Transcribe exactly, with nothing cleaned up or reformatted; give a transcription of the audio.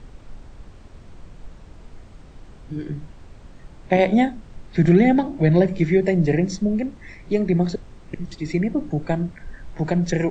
Mm-mm. Kayaknya judulnya emang When Life Give You Tangerines, mungkin yang dimaksud di sini tuh bukan bukan jeruk